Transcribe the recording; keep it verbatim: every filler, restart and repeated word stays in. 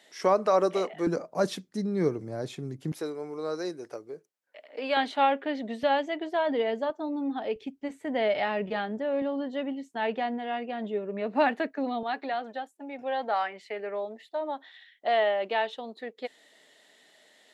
Şu anda arada Eee böyle açıp dinliyorum ya. Şimdi kimsenin umurunda değil de tabii. Eee, ya, şarkı güzelse güzeldir. Ya, zaten onun ha kitlesi de ergendi. Öyle olunca bilirsin ergenler ergence yorum yapar, takılmamak lazım. Justin Bieber'a da aynı şeyler olmuştu ama, eee, gerçi onu Türkiye